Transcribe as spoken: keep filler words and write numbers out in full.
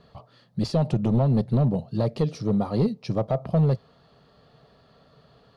Mais si on te demande maintenant, bon, laquelle tu veux marier, tu ne vas pas prendre la...